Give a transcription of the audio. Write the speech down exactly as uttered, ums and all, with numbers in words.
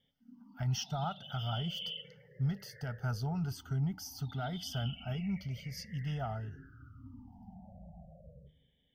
Ein Staat erreicht mit der Person des Königs zugleich sein eigentliches Ideal.